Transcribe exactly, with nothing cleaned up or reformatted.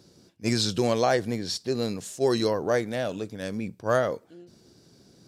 Niggas is doing life. Niggas is still in the four yard right now looking at me proud. Mm-hmm.